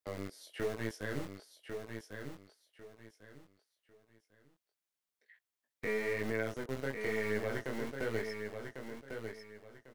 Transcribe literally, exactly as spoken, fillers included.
Eh, mira, haz de cuenta que básicamente, les, básicamente, les, básicamente